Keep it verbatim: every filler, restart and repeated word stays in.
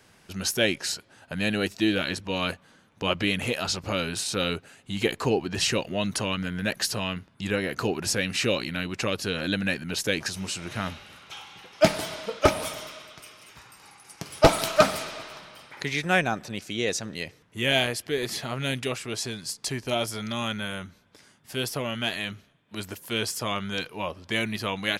mistakes, and the only way to do that is by by being hit, I suppose. So you get caught with this shot one time, then the next time you don't get caught with the same shot. You know, we try to eliminate the mistakes as much as we can. Because you've known Anthony for years, haven't you? Yeah, it's been, it's, I've known Joshua since two thousand nine. Um, first time I met him was the first time that, well, the only time we actually